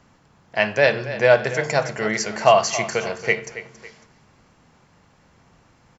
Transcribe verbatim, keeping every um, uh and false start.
And then there are different categories of cars she could have picked.